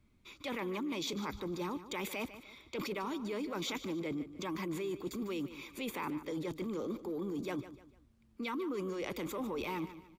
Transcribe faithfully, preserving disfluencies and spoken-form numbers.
cho rằng nhóm này sinh hoạt tôn giáo trái phép. Trong khi đó, giới quan sát nhận định rằng hành vi của chính quyền vi phạm tự do tín ngưỡng của người dân. Nhóm mười người ở thành phố Hội An